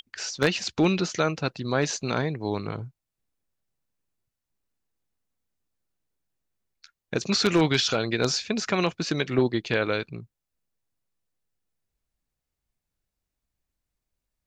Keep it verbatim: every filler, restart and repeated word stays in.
Welches Bundesland hat die meisten Einwohner? Jetzt musst du logisch rangehen. Also ich finde, das kann man noch ein bisschen mit Logik herleiten.